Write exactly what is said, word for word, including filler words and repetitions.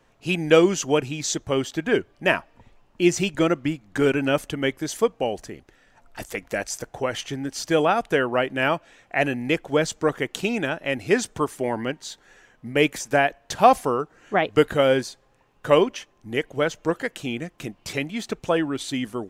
He knows what he's supposed to do. Now, is he going to be good enough to make this football team? I think that's the question that's still out there right now. And a Nick Westbrook-Akina and his performance makes that tougher. Right. Because, Coach, Nick Westbrook-Akina continues to play receiver